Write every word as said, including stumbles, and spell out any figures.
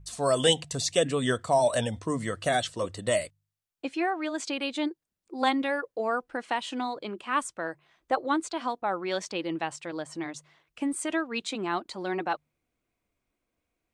for a link to schedule your call and improve your cash flow today. If you're a real estate agent, lender, or professional in Casper that wants to help our real estate investor listeners, consider reaching out to learn about